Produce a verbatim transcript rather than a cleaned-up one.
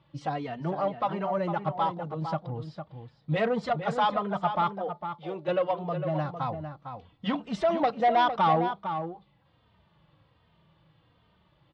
Isaya, nung ang Panginoon ay nakapako doon sa krus, meron siyang kasamang nakapako, yung dalawang magnanakaw. Yung isang magnanakaw,